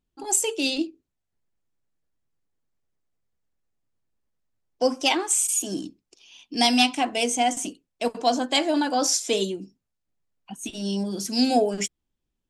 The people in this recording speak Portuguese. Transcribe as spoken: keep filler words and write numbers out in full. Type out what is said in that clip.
Consegui, porque é assim, na minha cabeça é assim, eu posso até ver um negócio feio, assim, um monstro.